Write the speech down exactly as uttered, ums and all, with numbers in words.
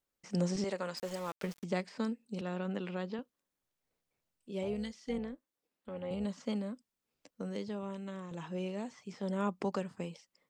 no sé si la conoces, se llama Percy Jackson y el ladrón del rayo. Y hay una escena, bueno, hay una escena donde ellos van a Las Vegas y sonaba Poker Face.